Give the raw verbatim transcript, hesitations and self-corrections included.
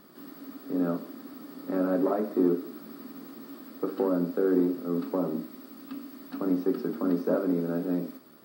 you know, and I'd like to, before I'm thirty, or before I'm twenty-six or twenty-seven even, I think,